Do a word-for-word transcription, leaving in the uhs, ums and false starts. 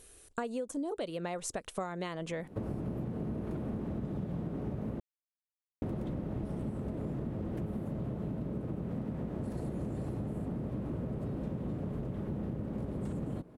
I yield to nobody in my respect for our manager.